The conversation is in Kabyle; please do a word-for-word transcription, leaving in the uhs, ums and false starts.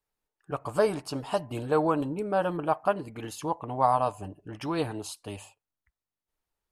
Leqbayel ttemḥaddin lawan-nni mi ara mlaqan deg leswaq n Waεraben, leǧwayeh n Sṭif.